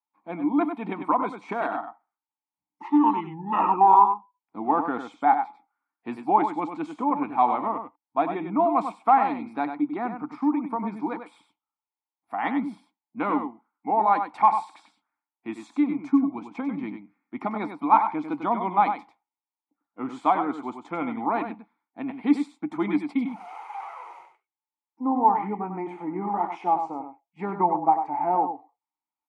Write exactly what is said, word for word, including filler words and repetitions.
and lifted him from his chair. "Puny meddler!" The worker spat. His voice was distorted, however, by the enormous fangs that began protruding from his lips. Fangs? No, more like tusks. His skin, too, was changing, becoming as black as the jungle night. Osiris was turning red, and hissed between his teeth. "No more human meat for you, Rakshasa. You're going back to hell."